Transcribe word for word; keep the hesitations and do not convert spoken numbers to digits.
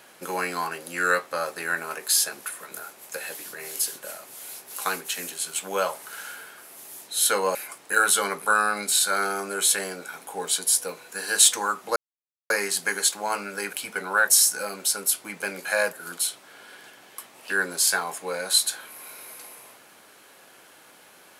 going on in Europe, uh, they are not exempt from the, the heavy rains and uh, climate changes as well. So uh, Arizona burns, uh, they're saying, of course, it's the, the historic blaze, biggest one they've keeping records um, since we've been padgers here in the Southwest.